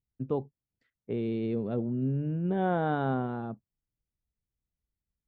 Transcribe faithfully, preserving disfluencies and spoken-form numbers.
pronto, eh, alguna